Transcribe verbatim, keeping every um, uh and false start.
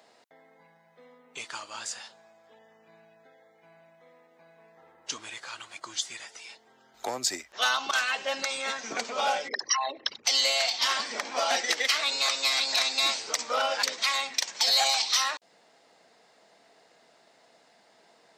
एक आवाज है जो मेरे कानों में गूंजती रहती है। कौन सी?